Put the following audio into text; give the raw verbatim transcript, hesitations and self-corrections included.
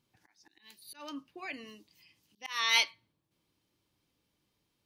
person. And it's so important that